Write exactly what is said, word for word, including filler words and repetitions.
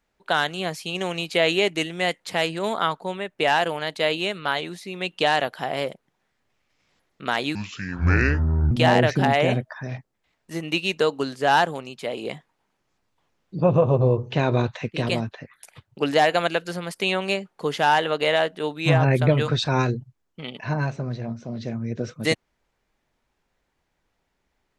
कहानी हसीन होनी चाहिए, दिल में अच्छाई हो, आंखों में प्यार होना चाहिए। मायूसी में क्या रखा है? मायूसी में क्या मायूसी रखा में क्या है? रखा है? जिंदगी तो गुलजार होनी चाहिए। ओहो, क्या बात है, क्या ठीक है। बात है। गुलजार का मतलब तो समझते ही होंगे, खुशहाल वगैरह जो भी है, हाँ आप हाँ, एकदम समझो। खुशहाल। हम्म। हाँ हाँ, समझ रहा हूँ, समझ रहा हूँ, ये तो समझ रहा